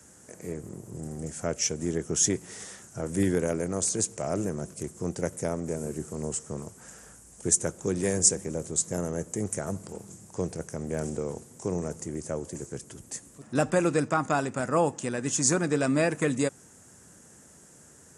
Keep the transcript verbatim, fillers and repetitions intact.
e mi faccia dire così, a vivere alle nostre spalle, ma che contraccambiano e riconoscono questa accoglienza che la Toscana mette in campo, contraccambiando con un'attività utile per tutti. L'appello del Papa alle parrocchie, la decisione della Merkel di